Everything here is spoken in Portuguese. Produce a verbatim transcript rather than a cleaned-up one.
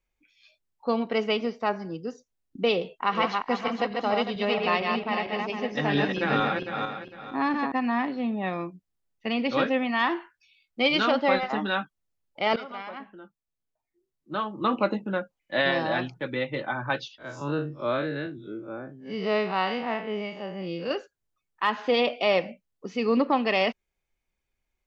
como presidente dos Estados Unidos. B, a ratificação da vitória de Joe Biden para a presidência dos Estados Unidos. Ah, sacanagem, meu. Você nem deixou eu terminar? Nem deixou eu terminar? Pode terminar. É a letra A? Não, não, pode terminar. É, a letra B é a ratificação da vitória, né? Joe Biden para a presidência dos Estados Unidos. A C é o segundo congresso